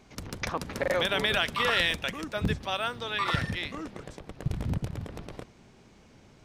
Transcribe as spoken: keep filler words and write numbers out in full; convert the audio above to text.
Campeón. Mira, mira, aquí hay gente, aquí están disparándole y aquí.